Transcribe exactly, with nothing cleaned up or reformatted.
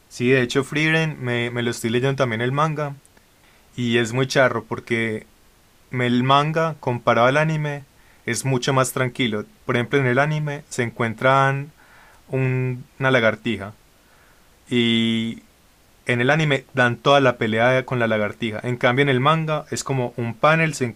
Sí, de hecho Frieren me, me lo estoy leyendo también el manga y es muy charro porque me- el manga comparado al anime es mucho más tranquilo. Por ejemplo, en el anime se encuentran un- una lagartija y en el anime dan toda la pelea con la lagartija. En cambio, en el manga es como un panel, se,